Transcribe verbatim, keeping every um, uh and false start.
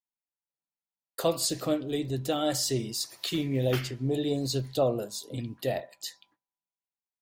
Consequently, the diocese accumulated millions of dollars in debt.